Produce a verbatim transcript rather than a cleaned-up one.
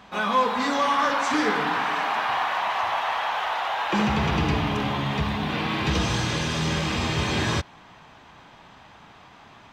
I hope you are too.